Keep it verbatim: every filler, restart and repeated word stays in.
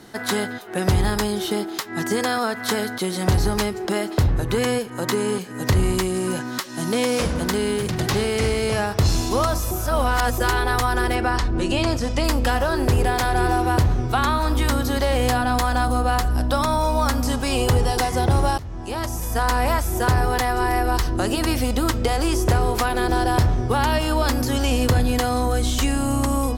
Per me na mince, mattina watch, ci messo me pe, ode, ode, ode, ane, ane, ane. Oh, so hard, I wanna never. Beginning to think I don't need another lover. Found you today, I don't wanna go back. I don't want to be with a Casanova. Yes, I, yes, I, whatever, ever. Forgive if you do the least, I will find another. Why you want to leave when you know it's you?